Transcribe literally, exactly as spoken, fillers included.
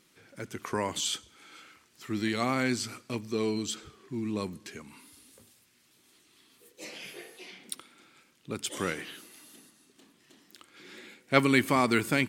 at the cross through the eyes of those who loved him. Let's pray. Heavenly Father, thank